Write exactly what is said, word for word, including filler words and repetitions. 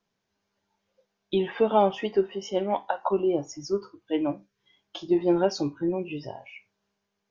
Il fera ensuite officiellement accoler à ses autres prénoms, qui deviendraient son prénom d'usage.